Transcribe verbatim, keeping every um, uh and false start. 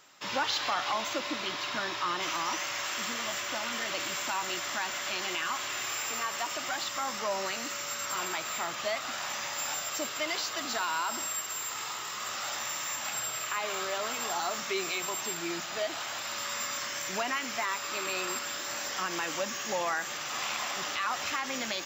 brush bar also can be turned on and off. There's a little cylinder that you saw me press in and out. So now I've got the brush bar rolling on my carpet. To finish the job, I really love being able to use this when I'm vacuuming on my wood floor without having to make